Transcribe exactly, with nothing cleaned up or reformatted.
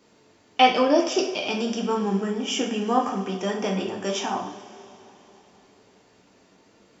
an older kid at any given moment should be more competent than a younger child